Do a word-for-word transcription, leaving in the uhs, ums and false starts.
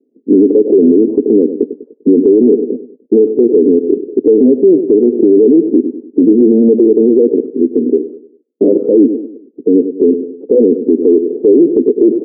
Никакой выход у нас не было места. Но что это означает? Это означает, что в русской революции победили не модернизаторские тенденции, а архаические. Потому что Сталинский и Советский Союз – это общество